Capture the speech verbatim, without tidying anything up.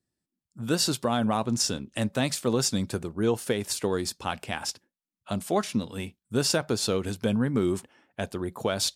This is Brian Robinson, and thanks for listening to the Real Faith Stories podcast. Unfortunately, this episode has been removed at the request